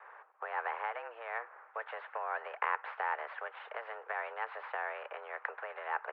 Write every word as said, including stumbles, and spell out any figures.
We have a heading here, which is for the app status, which isn't very necessary in your completed application.